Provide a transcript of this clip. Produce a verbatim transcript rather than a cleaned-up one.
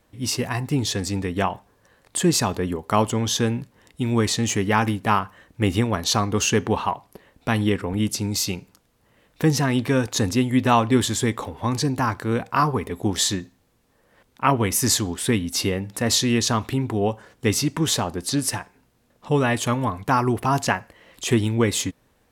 一些安定神经的药。最小的有高中生，因为升学压力大，每天晚上都睡不好，半夜容易惊醒。分享一个诊间遇到六十岁恐慌症大哥阿伟的故事。阿伟四十五岁以前在事业上拼搏，累积不少的资产，后来转往大陆发展，却因为许